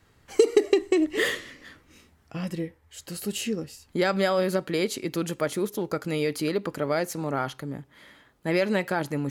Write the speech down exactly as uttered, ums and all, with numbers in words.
Адри, что случилось? Я обнял ее за плечи и тут же почувствовал, как на ее теле покрывается мурашками. Наверное, каждый мужчина